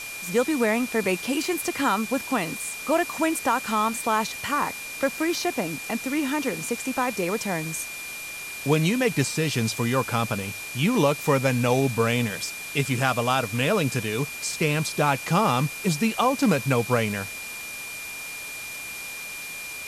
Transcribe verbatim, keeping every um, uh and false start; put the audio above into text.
you'll be wearing for vacations to come with Quince. Go to quince.com slash pack for free shipping and three sixty-five day returns. When you make decisions for your company, you look for the no-brainers. If you have a lot of mailing to do, Stamps dot com is the ultimate no-brainer.